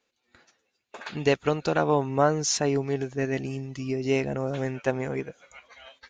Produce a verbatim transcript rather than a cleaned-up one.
de pronto la voz mansa y humilde del indio llega nuevamente a mi oído: